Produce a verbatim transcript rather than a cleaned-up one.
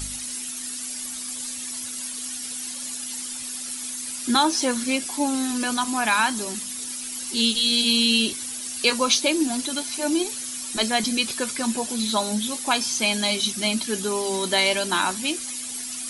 Nossa, eu vi com meu namorado e eu gostei muito do filme, mas eu admito que eu fiquei um pouco zonzo com as cenas dentro do, da aeronave.